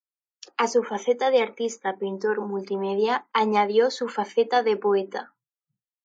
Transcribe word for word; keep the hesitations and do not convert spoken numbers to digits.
A su faceta de artista pintor multimedia añadió su faceta de poeta.